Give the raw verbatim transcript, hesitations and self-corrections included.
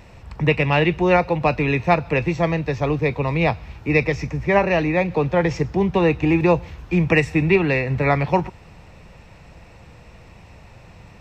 de que Madrid pudiera compatibilizar precisamente salud y economía y de que se hiciera realidad encontrar ese punto de equilibrio imprescindible entre la mejor